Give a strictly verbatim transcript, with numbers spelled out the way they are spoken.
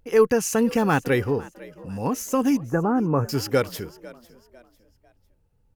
एउटा सङ्ख्या मात्रै हो। म सधैँ जवान महसुस गर्छु।